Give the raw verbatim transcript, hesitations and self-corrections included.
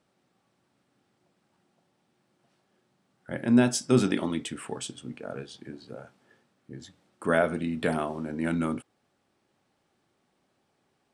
Right? And that's those are the only two forces we got is is uh, is gravity down and the unknown.